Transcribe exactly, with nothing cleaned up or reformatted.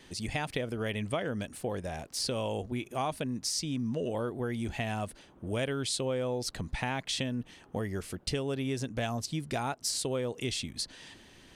You have to have the right environment for that. So we often see more where you have wetter soils, compaction, or your fertility isn't balanced. You've got soil issues.